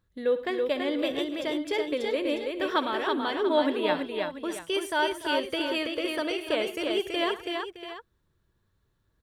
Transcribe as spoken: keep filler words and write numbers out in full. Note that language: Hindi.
लोकल केनल में एक चंचल पिल्ले ने तो हमारा हमारा मोह लिया। उसके साथ खेलते खेलते समय कैसे बीत गया।